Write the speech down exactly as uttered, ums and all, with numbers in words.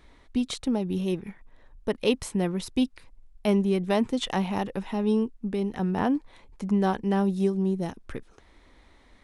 speech to my behavior, but apes never speak, and the advantage I had of having been a man did not now yield me that privilege.